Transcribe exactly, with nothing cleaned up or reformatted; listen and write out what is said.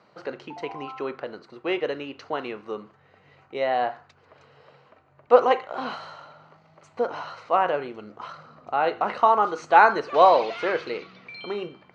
I'm going to keep taking these joy pendants, because we're going to need twenty of them. Yeah. But, like, uh, the, I don't even... I, I can't understand this world, seriously. I mean,